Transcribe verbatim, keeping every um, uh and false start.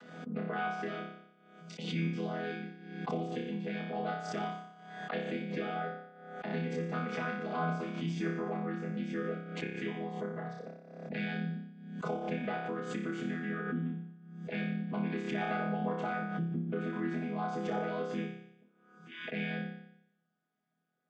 Nebraska, huge like cold fitting camp, all that stuff. I think uh, I think it's his time to shine. But honestly, he's here for one reason. He's here to kick field goals for Nebraska. And Colt came back for his super senior year. And let me just jab at him one more time. There's a reason he lost his job at L S U. And